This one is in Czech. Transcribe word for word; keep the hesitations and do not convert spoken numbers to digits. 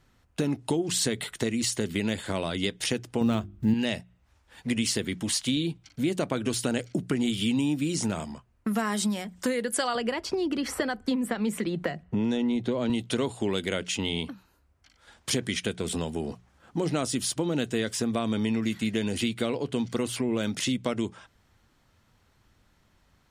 Ten kousek, který jste vynechala, je předpona ne. Když se vypustí, věta pak dostane úplně jiný význam. Vážně, to je docela legrační, když se nad tím zamyslíte. Není to ani trochu legrační. Přepište to znovu. Možná si vzpomenete, jak jsem vám minulý týden říkal o tom proslulém případu